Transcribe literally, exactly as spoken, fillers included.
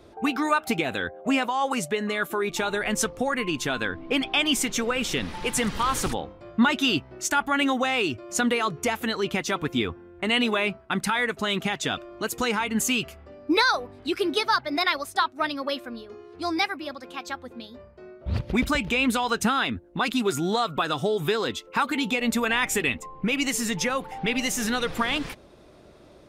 We grew up together. We have always been there for each other and supported each other. In any situation, it's impossible. Mikey, stop running away. Someday I'll definitely catch up with you. And anyway, I'm tired of playing catch-up. Let's play hide and seek. No! You can give up and then I will stop running away from you. You'll never be able to catch up with me. We played games all the time. Mikey was loved by the whole village. How could he get into an accident? Maybe this is a joke. Maybe this is another prank?